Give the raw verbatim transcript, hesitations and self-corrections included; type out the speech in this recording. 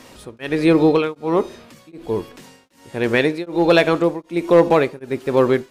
So manage your গুগলের উপর click করুন। এখানে ম্যানেজ ইওর গুগল অ্যাকাউন্টের উপর ক্লিক করার পর এখানে দেখতে পারবেন